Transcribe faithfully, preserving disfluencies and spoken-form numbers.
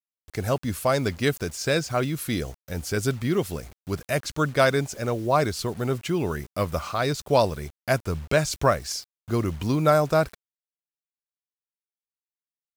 can help you find the gift that says how you feel and says it beautifully, with expert guidance and a wide assortment of jewelry of the highest quality at the best price. Go to Blue Nile dot com.